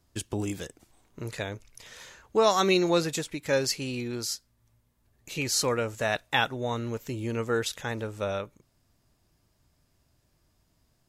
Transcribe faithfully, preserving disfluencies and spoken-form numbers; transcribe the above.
Just believe it. Okay. Well, I mean, was it just because he was, he's sort of that at one with the universe kind of uh,